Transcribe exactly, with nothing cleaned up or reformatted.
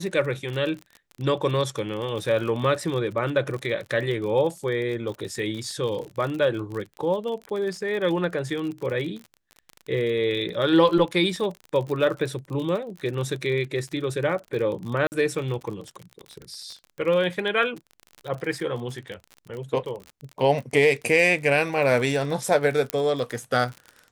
música regional no conozco, ¿no? O sea, lo máximo de banda creo que acá llegó fue lo que se hizo, Banda El Recodo, puede ser, alguna canción por ahí. Eh, lo, lo que hizo popular Peso Pluma, que no sé qué, qué estilo será, pero más de eso no conozco, entonces. Pero en general aprecio la música, me gusta Co- todo. com- qué, qué gran maravilla no saber de todo lo que está